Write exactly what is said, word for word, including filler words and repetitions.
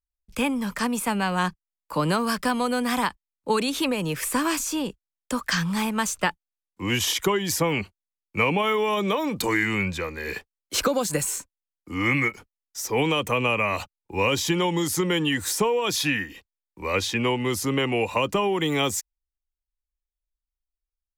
天の神様はこの若者なら織姫にふさわしいと考えました。牛飼いさん、名前は何と言うんじゃね。彦星です。うむ、そなたならわしの娘にふさわしい。わしの娘も機織りが好き